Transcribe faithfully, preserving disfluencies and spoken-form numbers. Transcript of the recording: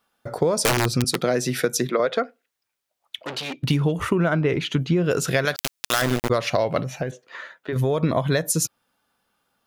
Kurs, also es sind so dreißig, vierzig Leute. Und die, die Hochschule, an der ich studiere, ist relativ klein und überschaubar. Das heißt, wir wurden auch letztes